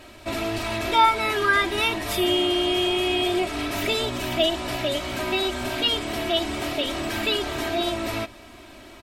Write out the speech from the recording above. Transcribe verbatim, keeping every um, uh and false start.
Donne-moi des thunes. Fric, fric, fric, fric, fric, fric, fric, fric, fric.